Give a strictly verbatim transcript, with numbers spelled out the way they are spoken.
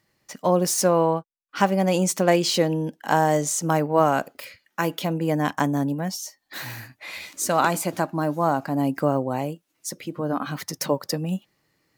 Also, having an installation as my work, I can be an- anonymous. So I set up my work and I go away so people don't have to talk to me.